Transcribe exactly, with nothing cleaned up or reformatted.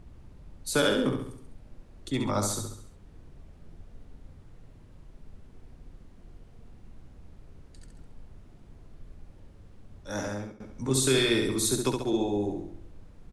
Sério? Que massa. É, você, você tocou.